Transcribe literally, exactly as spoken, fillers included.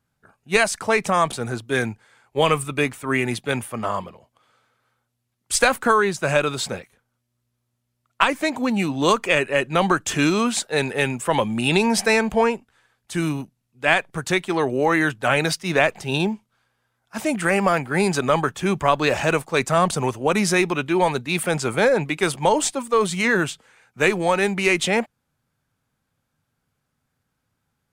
Yes, Klay Thompson has been one of the big three, and he's been phenomenal. Steph Curry is the head of the snake. I think when you look at, at number twos and, and from a meaning standpoint to that particular Warriors dynasty, that team, I think Draymond Green's a number two, probably ahead of Klay Thompson with what he's able to do on the defensive end, because most of those years they won N B A championships.